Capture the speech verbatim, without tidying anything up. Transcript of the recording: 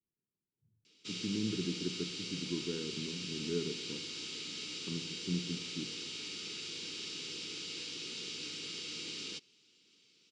Tutti i membri dei tre partiti di governo, nell'Europa, hanno sostenuto il sì.